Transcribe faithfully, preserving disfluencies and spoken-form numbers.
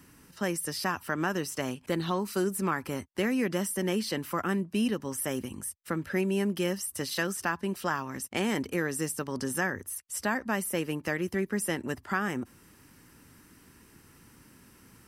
place to shop for Mother's Day than Whole Foods Market. They're your destination for unbeatable savings, from premium gifts to show-stopping flowers and irresistible desserts. Start by saving thirty-three percent with Prime.